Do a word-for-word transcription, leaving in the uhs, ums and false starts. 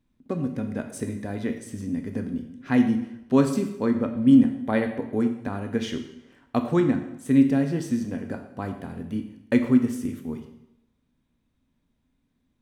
ꯃꯇꯝꯗ ꯁꯦꯅꯤꯇꯥꯏꯖꯔ ꯁꯤꯖꯤꯟꯅꯒꯗꯕꯅꯤ꯫ ꯍꯥꯏꯗꯤ ꯄꯣꯖꯤꯇꯤꯚ ꯑꯣꯏꯕ ꯃꯤꯅ ꯄꯥꯏꯔꯛꯄ ꯑꯣꯏ ꯇꯥꯔꯒꯁꯨ ꯑꯩꯈꯣꯏꯅ ꯁꯦꯅꯤꯇꯥꯏꯖꯔ ꯁꯤꯖꯤꯟꯅꯔꯒ ꯄꯥꯏ ꯇꯥꯔꯗꯤ ꯑꯩꯈꯣꯏꯗ ꯁꯦꯐ ꯑꯣꯏ꯫